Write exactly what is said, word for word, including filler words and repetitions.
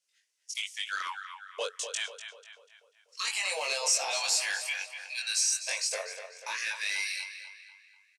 You figure out what to do. Like anyone else, I was here when this thing started. I have a